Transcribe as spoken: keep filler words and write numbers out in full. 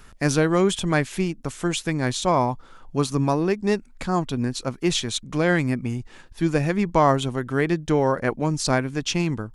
As I rose to my feet, the first thing I saw was the malignant countenance of Ishis glaring at me through the heavy bars of a grated door at one side of the chamber.